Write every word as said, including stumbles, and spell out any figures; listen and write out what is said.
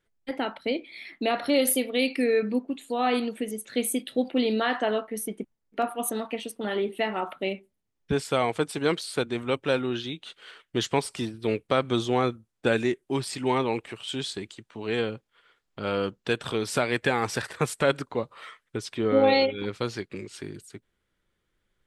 après. Mais après, c'est vrai que beaucoup de fois, ils nous faisaient stresser trop pour les maths alors que c'était pas forcément quelque chose qu'on allait faire après. C'est ça. En fait, c'est bien parce que ça développe la logique, mais je pense qu'ils n'ont pas besoin d'aller aussi loin dans le cursus et qu'ils pourraient euh, euh, peut-être euh, s'arrêter à un certain stade, quoi. Parce que Ouais. euh, des fois, c'est c'est c'est